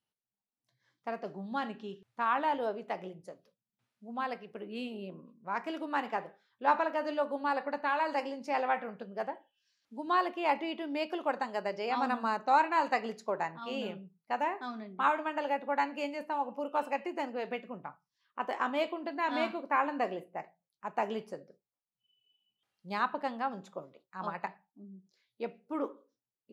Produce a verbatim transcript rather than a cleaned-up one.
తర్వాత గుమ్మానికి తాళాలు అవి తగిలించద్దు. గుమ్మాలకి ఇప్పుడు ఈ వాకిలి గుమ్మాని కాదు, లోపల గదుల్లో గుమ్మాలకు కూడా తాళాలు తగిలించే అలవాటు ఉంటుంది కదా. గుమ్మాలకి అటు ఇటు మేకులు కొడతాం కదా జయ, మనం తోరణాలు తగిలించుకోవడానికి కదా, మామిడి మండలు కట్టుకోవడానికి ఏం చేస్తాం, ఒక పురుకోస కట్టి దానికి పెట్టుకుంటాం. అత ఆ మేకు ఉంటుంది, ఆ మేకు తాళం తగిలిస్తారు. అది తగిలించద్దు, జ్ఞాపకంగా ఉంచుకోండి ఆ మాట. ఎప్పుడు